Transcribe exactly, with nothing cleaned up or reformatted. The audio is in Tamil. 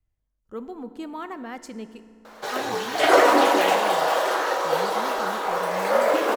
ரொம்ப முக்கியமான மேட்ச் இன்னைக்கு.